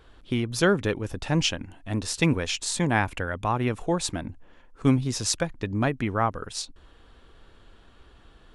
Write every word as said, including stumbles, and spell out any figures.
He observed it with attention, and distinguished soon after a body of horsemen, whom he suspected might be robbers.